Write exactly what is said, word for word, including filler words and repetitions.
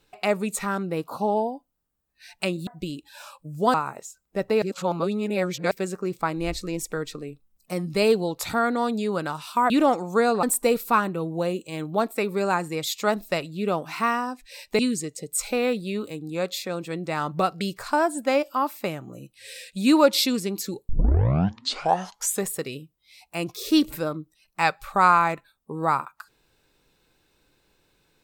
every time they call and you beat one that they are millionaires physically, financially, and spiritually. And they will turn on you in a heart. You don't realize once they find a way in, once they realize their strength that you don't have, they use it to tear you and your children down. But because they are family, you are choosing to toxicity and keep them at Pride Rock.